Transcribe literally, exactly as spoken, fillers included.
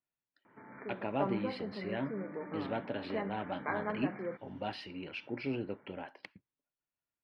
Acabat de llicenciar, es va traslladar a Madrid on va seguir els cursos de doctorat.